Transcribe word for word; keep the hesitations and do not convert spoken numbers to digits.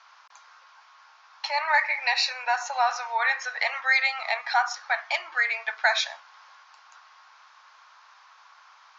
Kin recognition thus allows avoidance of inbreeding and consequent inbreeding depression.